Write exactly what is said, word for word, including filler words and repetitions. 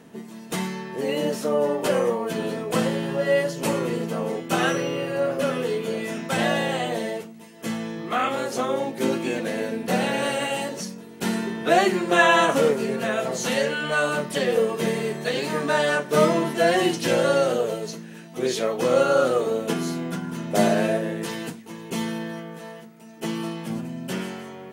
This old world is way less worried, nobody a hurrying back. Mama's home cooking and dad's begging about hooking out, sitting up till me, thinking about those days. Just wish I was back.